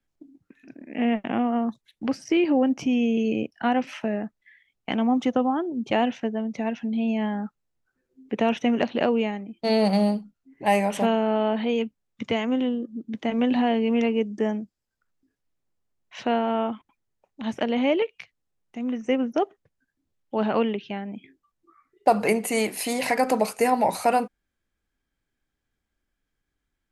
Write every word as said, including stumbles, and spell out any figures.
اه آه. بصي، هو انتي اعرف، آه، انا مامتي طبعا انتي عارفه، زي ما انتي عارفه ان هي بتعرف تعمل اكل قوي يعني. امم. ايوه صح. فهي بتعمل بتعملها جميله جدا. فهسألها لك تعمل ازاي بالظبط، وهقولك يعني. طب انتي في حاجة طبختيها مؤخرا